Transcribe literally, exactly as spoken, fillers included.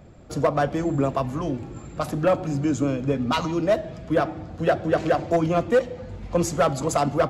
Tu vas bailler ou blanc pas vouloir parce que blanc plus besoin des marionnettes pour y pour y pour y pour y orienter comme si pour dire comme ça pour